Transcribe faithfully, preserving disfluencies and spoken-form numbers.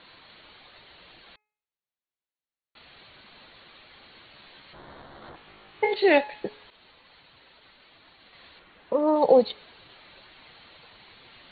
但是，嗯，我觉